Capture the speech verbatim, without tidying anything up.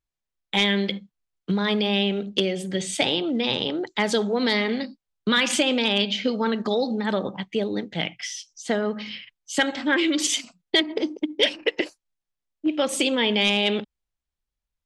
And my name is the same name as a woman my same age who won a gold medal at the Olympics. So sometimes people see my name